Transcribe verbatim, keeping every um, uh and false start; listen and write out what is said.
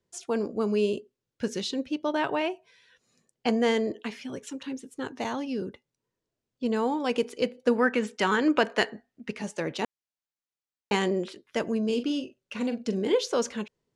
when, when we position people that way. And then I feel like sometimes it's not valued, you know, like it's, it, the work is done, but that because they're a gender, and that we maybe kind of diminish those contributions.